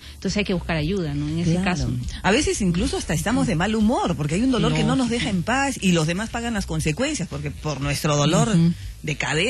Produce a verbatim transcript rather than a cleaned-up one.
Entonces hay que buscar ayuda, ¿no? En ese claro. caso. A veces incluso hasta estamos de mal humor, porque hay un dolor no. que no nos deja en paz y los demás pagan las consecuencias, porque por nuestro dolor uh-huh. de cabeza